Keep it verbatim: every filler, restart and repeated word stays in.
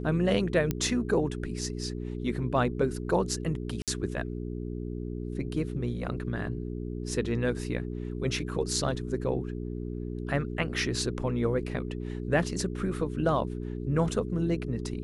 I'm laying down two gold pieces. You can buy both gods and geese with them." "Forgive me, young man," said Enothea, when she caught sight of the gold. "I am anxious upon your account. That is a proof of love, not of malignity.